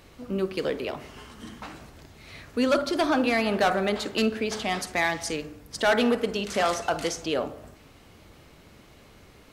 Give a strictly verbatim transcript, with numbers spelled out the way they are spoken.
nuclear deal. We look to the Hungarian government to increase transparency, starting with the details of this deal.